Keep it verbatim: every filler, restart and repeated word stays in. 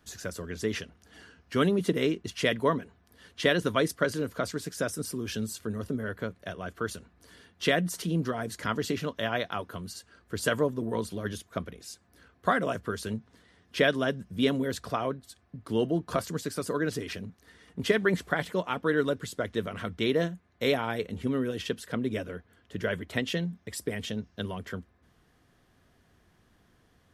Success organization. Joining me today is Chad Gorman. Chad is the Vice President of Customer Success and Solutions for North America at LivePerson. Chad's team drives conversational A I outcomes for several of the world's largest companies. Prior to LivePerson, Chad led VMware's Cloud's global customer success organization, and Chad brings practical operator-led perspective on how data, A I, and human relationships come together to drive retention, expansion, and long-term